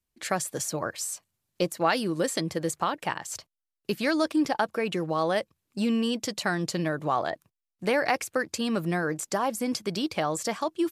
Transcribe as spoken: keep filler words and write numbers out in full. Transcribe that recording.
trust the source. It's why you listen to this podcast. If you're looking to upgrade your wallet, you need to turn to NerdWallet. Their expert team of nerds dives into the details to help you